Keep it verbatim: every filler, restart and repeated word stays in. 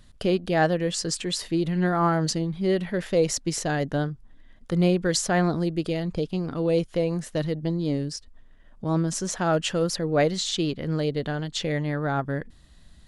Kate gathered her sister's feet in her arms and hid her face beside them. The neighbors silently began taking away things that had been used, while Missus Howe chose her whitest sheet and laid it on a chair near Robert.